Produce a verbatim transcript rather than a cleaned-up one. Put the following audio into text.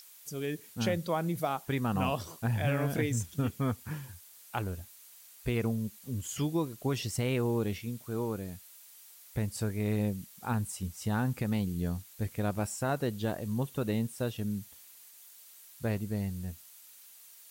che cento ah, anni fa prima no, no erano freschi. Allora, per un, un sugo che cuoce sei ore, cinque ore, penso che anzi sia anche meglio, perché la passata è già è molto densa, c'è... beh dipende,